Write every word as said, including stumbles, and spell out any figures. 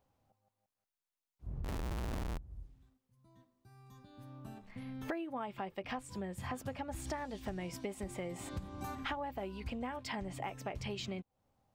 Free Wi-Fi for customers has become a standard for most businesses. However, you can now turn this expectation into